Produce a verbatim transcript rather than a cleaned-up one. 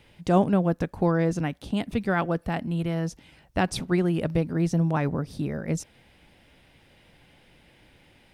don't know what the core is and I can't figure out what that need is, that's really a big reason why we're here. Is